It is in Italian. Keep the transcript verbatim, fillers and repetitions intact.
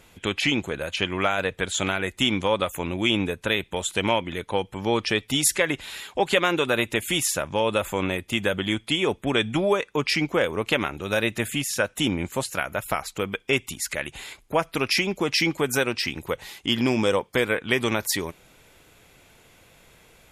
cinque da cellulare personale TIM, Vodafone, Wind, tre Poste Mobile, Coop Voce e Tiscali, o chiamando da rete fissa Vodafone e T W T, oppure due o cinque euro chiamando da rete fissa TIM, Infostrada, Fastweb e Tiscali. quattro cinque cinque zero cinque il numero per le donazioni.